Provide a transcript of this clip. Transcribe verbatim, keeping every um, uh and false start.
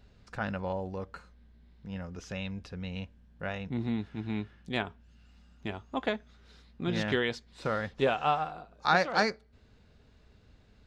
kind of all look, you know, the same to me, right? Mm-hmm, mm-hmm. Yeah. Yeah. Okay. I'm just yeah. curious. Sorry. Yeah. Uh, I, right.